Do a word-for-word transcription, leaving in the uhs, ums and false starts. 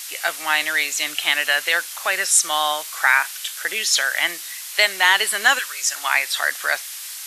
of wineries in Canada, they're quite a small craft producer, and then that is another reason why it's hard for us